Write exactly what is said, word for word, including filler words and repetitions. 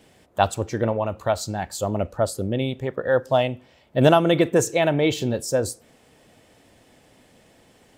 That's what you're gonna wanna press next. So I'm gonna press the mini paper airplane, and then I'm gonna get this animation that says